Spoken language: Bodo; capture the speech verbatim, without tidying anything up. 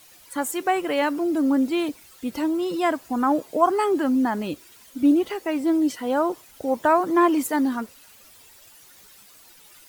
सासे बायग्राया बुंदोंमोन दि बिथांनि इयारफनाव अर नांदों होननानै। बिनि थाखाय जोंनि सायाव कर्टआव नालिस जानो हागौ।